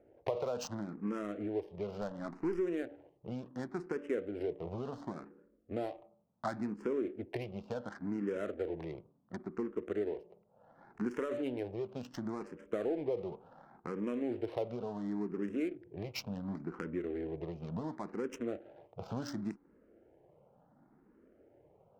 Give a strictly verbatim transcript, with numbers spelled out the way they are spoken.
потрачено на его содержание и обслуживание, и эта статья бюджета выросла на один целых три десятых миллиарда рублей. Это только прирост. Для сравнения, в две тысячи двадцать втором году на нужды Хабирова и его друзей, личные нужды Хабирова и его друзей, было потрачено свыше десяти